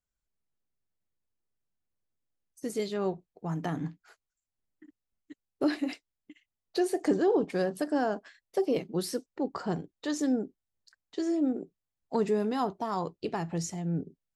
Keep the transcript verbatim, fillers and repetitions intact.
世界就完蛋了。对，就是可是我觉得这个这个也不是不可能，就是就是我觉得没有到一百 percent